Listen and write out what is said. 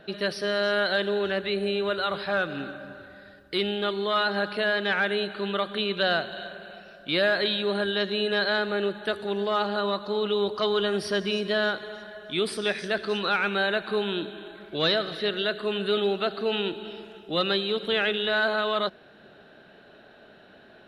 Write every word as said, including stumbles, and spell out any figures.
تساءلون به والأرحام إن الله كان عليكم رقيبا يا أيها الذين آمنوا اتقوا الله وقولوا قولا سديدا يصلح لكم أعمالكم ويغفر لكم ذنوبكم ومن يطع الله ورسوله